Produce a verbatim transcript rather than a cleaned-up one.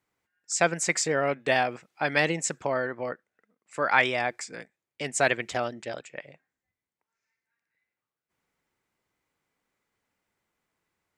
seven six zero dev. I'm adding support for I E X inside of IntelliJ.